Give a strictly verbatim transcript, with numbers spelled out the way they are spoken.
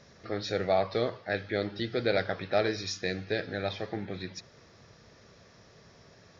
Conservato, è il più antico della capitale esistente nella sua composizione.